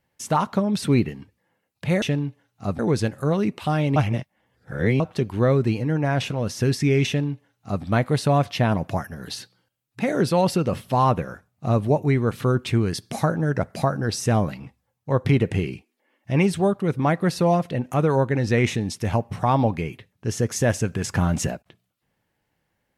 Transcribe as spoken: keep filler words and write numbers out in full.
Stockholm, Sweden. Pearson of was an early pioneer who helped to grow the International Association of Microsoft Channel Partners. Per is also the father of what we refer to as partner-to-partner selling, or P two P, and he's worked with Microsoft and other organizations to help promulgate the success of this concept.